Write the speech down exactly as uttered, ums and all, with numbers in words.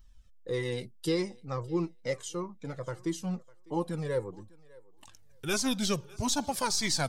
ε, και να βγουν έξω και να κατακτήσουν ό,τι ονειρεύονται. Να σε ρωτήσω, πώς αποφασίσατε